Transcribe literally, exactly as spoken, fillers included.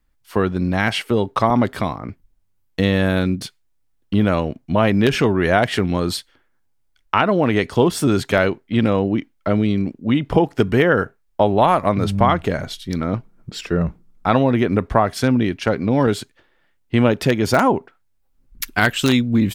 for the Nashville Comic Con. And, you know, my initial reaction was, I don't want to get close to this guy. You know, we, I mean, we poke the bear a lot on this mm-hmm. podcast, you know. It's true. I don't want to get into proximity of Chuck Norris. He might take us out. Actually, we've